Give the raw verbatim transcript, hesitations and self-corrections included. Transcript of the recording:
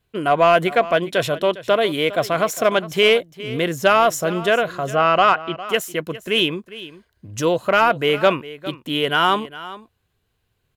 नवाधिकपञ्चशतोत्तरएकसहस्रमध्ये मिर्ज़ा सञ्जर् हज़ारा इत्यस्य पुत्रीं जोह्रा बेगम् इत्येनां